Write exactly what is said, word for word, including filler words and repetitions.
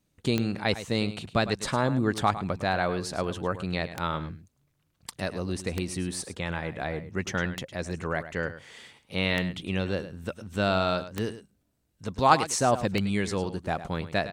I think by the time we were talking about that, I was I was working at um, at La Luz de Jesus again. I I returned as the director, and you know the the the the, the blog itself had been years old at that point. That